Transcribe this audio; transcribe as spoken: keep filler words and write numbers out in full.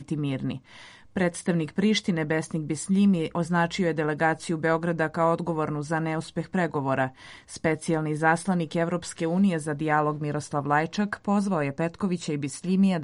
mirni. Predstavnik Prištine Besnik Bisljimi označio je delegaciju Beograda kao odgovornu za neuspeh pregovora. Specijalni izaslanik Evropske unije za dijalog Miroslav Lajčak pozvao je Petkovića i Bisljimija